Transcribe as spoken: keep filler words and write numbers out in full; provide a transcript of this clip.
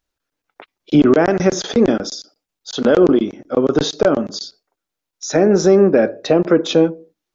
He ran his fingers slowly over the stones, sensing their temperature.